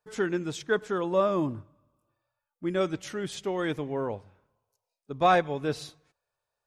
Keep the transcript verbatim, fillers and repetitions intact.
Scripture and in the Scripture alone, we know the true story of the world. The Bible, this